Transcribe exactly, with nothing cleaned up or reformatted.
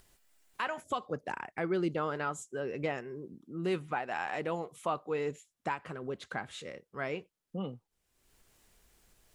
I don't fuck with that. I really don't. And I'll, again, live by that. I don't fuck with that kind of witchcraft shit, right? Hmm.